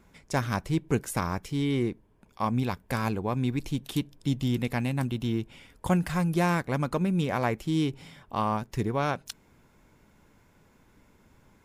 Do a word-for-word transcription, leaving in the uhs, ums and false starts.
จะหาที่ปรึกษาที่มีหลักการหรือว่ามีวิธีคิดดีๆในการแนะนำดีๆค่อนข้างยากแล้วมันก็ไม่มีอะไรที่ถือได้ว่า